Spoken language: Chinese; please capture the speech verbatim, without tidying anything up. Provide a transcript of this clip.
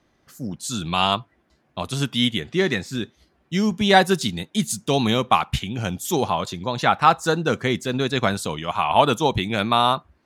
复制吗？哦，这是第一点。第二点是 U B I 这几年一直都没有把平衡做好的情况下，它真的可以针对这款手游好好的做平衡吗？